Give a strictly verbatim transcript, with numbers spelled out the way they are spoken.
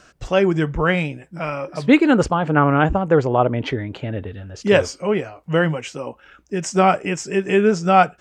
play with your brain. Uh, Speaking of the spy phenomenon, I thought there was a lot of Manchurian Candidate in this too. Yes. Oh yeah, very much so. It's not, it's, it, it is not